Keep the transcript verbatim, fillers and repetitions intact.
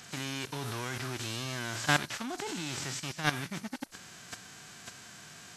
aquele odor de urina, sabe? Que foi uma delícia, assim, sabe?